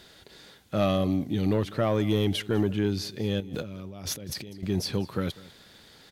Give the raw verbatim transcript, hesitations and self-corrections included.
Um, you know, North Crowley game, scrimmages, and uh, last night's game against Hillcrest.